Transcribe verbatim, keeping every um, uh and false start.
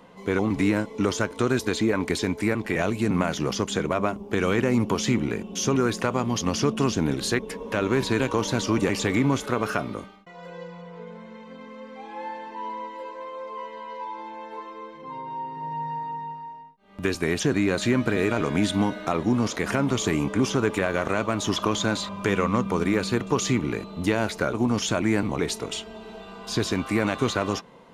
Pero un día, los actores decían que sentían que alguien más los observaba, pero era imposible, solo estábamos nosotros en el set, tal vez era cosa suya y seguimos trabajando. Desde ese día siempre era lo mismo, algunos quejándose incluso de que agarraban sus cosas, pero no podría ser posible, ya hasta algunos salían molestos. Se sentían acosados.